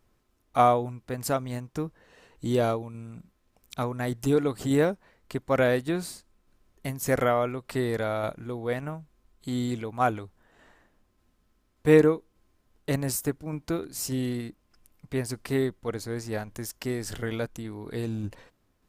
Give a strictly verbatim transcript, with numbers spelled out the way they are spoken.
a un pensamiento y a un, a una ideología que para ellos encerraba lo que era lo bueno y lo malo. Pero en este punto sí pienso que por eso decía antes que es relativo